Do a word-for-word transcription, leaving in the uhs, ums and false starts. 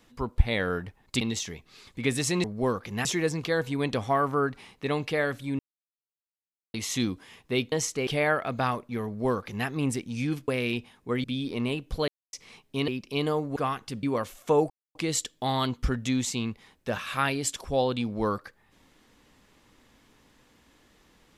prepared to industry, because this industry work, and that industry doesn't care if you went to Harvard. They don't care if you sue. They just care about your work, and that means that you've way where you be in a place in a in a got to be you are focused on producing the highest quality work